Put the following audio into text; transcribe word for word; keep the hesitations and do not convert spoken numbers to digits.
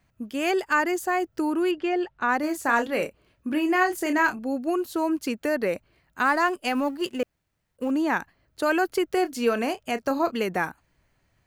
ᱜᱮᱞ ᱟᱨᱮ ᱥᱟᱭ ᱛᱩᱨᱩᱭ ᱜᱮᱞ ᱟᱨᱮ ᱥᱟᱞ ᱨᱮ ᱢᱨᱤᱱᱟᱞ ᱥᱮᱱᱟᱜ ᱵᱷᱩᱵᱚᱱ ᱥᱳᱢ ᱪᱤᱛᱟᱹᱨ ᱨᱮ ᱟᱲᱟᱝ ᱮᱢᱚᱜᱤᱡ ᱞᱮᱠᱟᱛᱮ ᱩᱱᱤᱭᱟᱜ ᱪᱚᱞᱚᱛ ᱪᱤᱛᱟᱹᱨ ᱡᱤᱭᱚᱱᱮ ᱮᱛᱚᱦᱚᱵ ᱞᱮᱫᱟ ᱾